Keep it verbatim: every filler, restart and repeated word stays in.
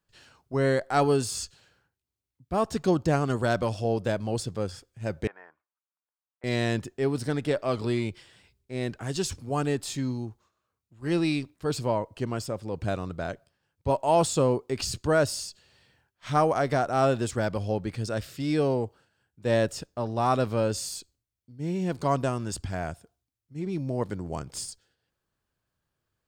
where I was about to go down a rabbit hole that most of us have been in. And it was going to get ugly. And I just wanted to really, first of all, give myself a little pat on the back, but also express how I got out of this rabbit hole, because I feel that a lot of us may have gone down this path, maybe more than once.